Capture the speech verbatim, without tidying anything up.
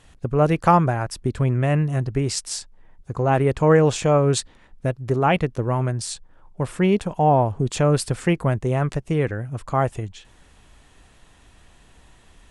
the bloody combats between men and beasts, the gladiatorial shows that delighted the Romans, were free to all who chose to frequent the amphitheatre of Carthage.